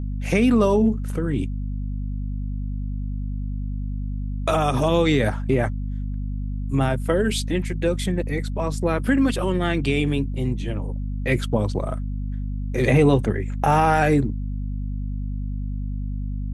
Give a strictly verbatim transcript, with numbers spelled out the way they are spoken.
Halo three. Uh, oh yeah, yeah. My first introduction to Xbox Live, pretty much online gaming in general. Xbox Live. Halo three. I